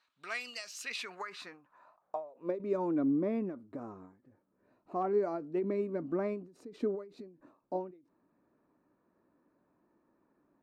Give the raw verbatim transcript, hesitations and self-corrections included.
blame that situation uh, maybe on the man of God. Hallelujah. They may even blame the situation on the